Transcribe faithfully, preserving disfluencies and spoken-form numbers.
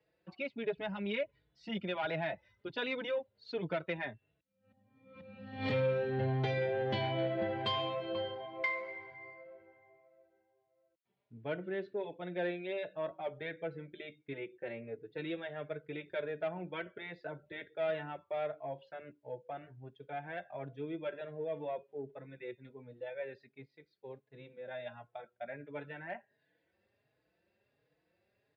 आज के इस वीडियो में हम ये सीखने वाले हैं। तो चलिए वीडियो शुरू करते हैं। वर्डप्रेस को ओपन करेंगे और अपडेट पर सिंपली क्लिक करेंगे। तो चलिए मैं यहाँ पर क्लिक कर देता हूँ। वर्डप्रेस अपडेट का यहाँ पर ऑप्शन ओपन हो चुका है और जो भी वर्जन होगा वो आपको ऊपर में देखने को मिल जाएगा। जैसे कि सिक्स फोर थ्री मेरा यहाँ पर करंट वर्जन है।